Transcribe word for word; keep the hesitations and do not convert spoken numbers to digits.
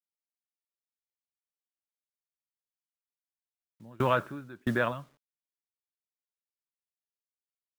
Bonjour à tous depuis Berlin.